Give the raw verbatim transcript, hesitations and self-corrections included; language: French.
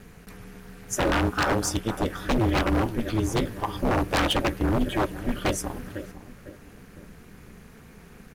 Sa langue a aussi été régulièrement utilisée hors montage avec des moutures plus récentes.